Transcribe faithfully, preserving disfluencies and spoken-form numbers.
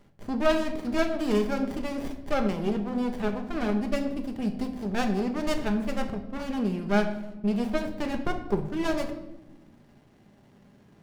두 번 북연기 예선 실행 시점에 일본이 자국은 연기된 시기도 있겠지만 일본의 강세가 돋보이는 이유가 미리 선수들을 뽑고 훈련에